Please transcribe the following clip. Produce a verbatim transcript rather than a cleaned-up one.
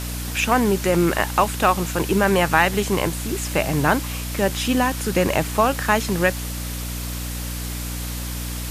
Schon mit dem Auftauchen von immer mehr weiblichen M Cs verändern, gehört Sheila zu den erfolgreichen Rap